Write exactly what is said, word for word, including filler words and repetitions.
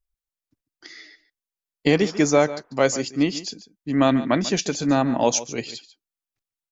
Ehrlich gesagt weiß ich nicht, wie man manche Städtenamen ausspricht.